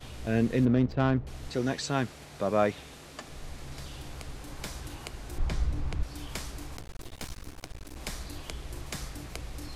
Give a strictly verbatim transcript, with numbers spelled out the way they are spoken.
And in the meantime, till next time, bye bye.